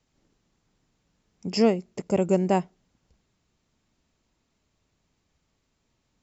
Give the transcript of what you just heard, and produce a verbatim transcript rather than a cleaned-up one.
джой ты караганда